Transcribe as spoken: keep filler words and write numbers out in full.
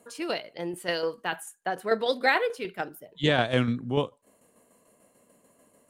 to it. And so that's, that's where bold gratitude comes in. Yeah. And we'll,